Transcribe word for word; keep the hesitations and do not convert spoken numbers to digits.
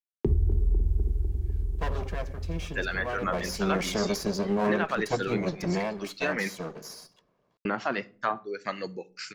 Public transportation is provided by Senior Services of Northern Kentucky with demand response service. Una saletta dove fanno box.